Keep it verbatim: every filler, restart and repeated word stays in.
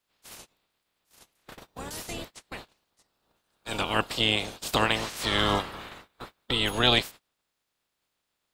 And the R P starting to be really